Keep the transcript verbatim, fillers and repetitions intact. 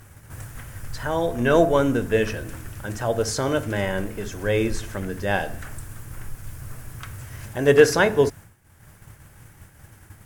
Tell no one the vision until the Son of Man is raised from the dead. And the disciples